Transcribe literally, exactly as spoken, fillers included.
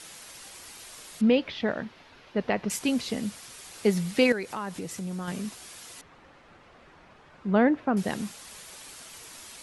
Make sure that that distinction is very obvious in your mind. Learn from them.